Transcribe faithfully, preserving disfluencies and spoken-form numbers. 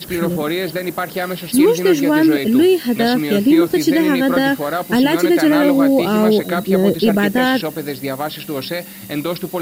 πληροφορίες δεν υπάρχει άμεσος κίνδυνος για τη ζωή του. Να σημειωθεί ότι δεν είναι η πρώτη φορά που σημειώνεται ανάλογο ατύχημα σε κάποια από τις αρκετές ισόπεδες διαβάσεις του ΟΣΕ εντός του